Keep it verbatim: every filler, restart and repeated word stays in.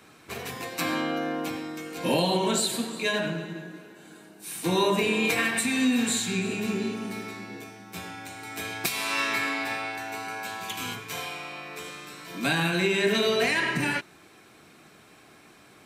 Almost forgotten for the eye to see. My little empire.